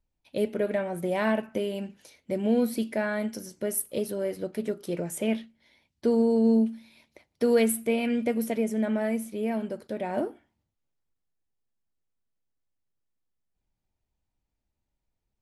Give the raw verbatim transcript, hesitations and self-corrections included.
eh, programas de arte, de música, entonces pues eso es lo que yo quiero hacer. ¿Tú, tú este, te gustaría hacer una maestría, un doctorado?